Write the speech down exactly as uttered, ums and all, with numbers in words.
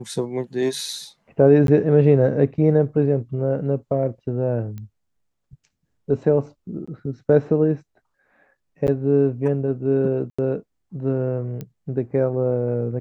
percebo muito disso. Está a dizer, imagina, aqui, na, por exemplo, na, na parte da, da Sales Specialist é de venda de, de, de- daquela,